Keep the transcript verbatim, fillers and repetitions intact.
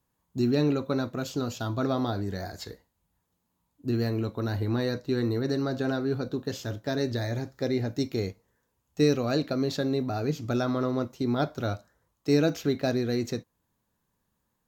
દિવ્યાંગ લોકોના પ્રશ્નો સાંભળવામાં આવી રહ્યા છે. દિવ્યાંગ લોકોના હિમાયતીઓએ નિવેદનમાં જણાવ્યું હતું કે સરકારે જાહેરાત કરી હતી કે તે રોયલ કમિશનની બાવીસ ભલામણોમાંથી માત્ર તેર જ સ્વીકારી રહી છે.